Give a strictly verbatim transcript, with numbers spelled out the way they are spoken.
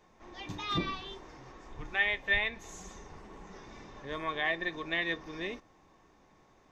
Good night good night friends. ఇక మా Gayatri good night చెప్తుంది.